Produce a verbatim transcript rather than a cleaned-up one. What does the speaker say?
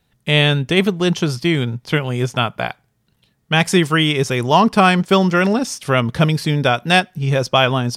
And David Lynch's Dune certainly is not that. Max Avery is a longtime film journalist from coming soon dot net. He has bylines